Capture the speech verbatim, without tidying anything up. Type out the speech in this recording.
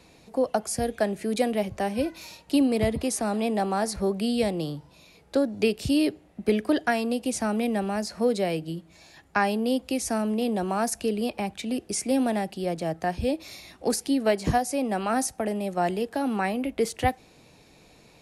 को अक्सर कन्फ्यूजन रहता है कि मिरर के सामने नमाज होगी या नहीं। तो देखिए, बिल्कुल आईने के सामने नमाज हो जाएगी। आईने के सामने नमाज के लिए एक्चुअली इसलिए मना किया जाता है, उसकी वजह से नमाज पढ़ने वाले का माइंड डिस्ट्रैक्ट